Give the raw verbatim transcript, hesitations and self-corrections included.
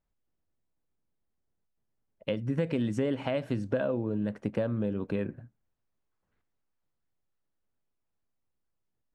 اديتك اللي زي الحافز بقى وانك تكمل وكده.